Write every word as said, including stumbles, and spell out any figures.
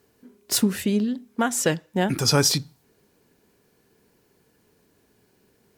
zu viel Masse. Ja? Das heißt, die